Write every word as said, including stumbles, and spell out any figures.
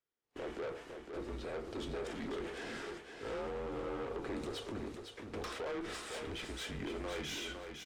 like that, like that. Doesn't have, doesn't have to be like, uh, okay, let's put it, let's put it on five, as you can see, a nice, nice